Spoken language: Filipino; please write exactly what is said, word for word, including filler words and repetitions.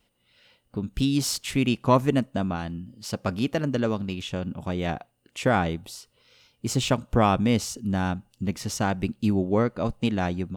Kung peace treaty covenant naman sa pagitan ng dalawang nation o kaya tribes, isa siyang promise na nagsasabing i-work out nila yung